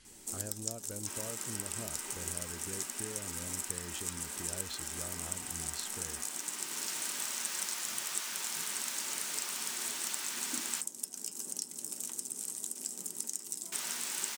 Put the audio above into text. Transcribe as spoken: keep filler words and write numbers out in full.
I have not been far from the hut, but had a great fear on one occasion that the ice had gone out in the strait.